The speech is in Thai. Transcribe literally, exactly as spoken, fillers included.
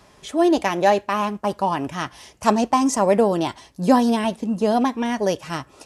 ช่วยในการย่อยแป้งไปก่อนค่ะทำให้แป้งซาวร์โดเนี่ยย่อยง่ายขึ้นเยอะมากๆเลยค่ะ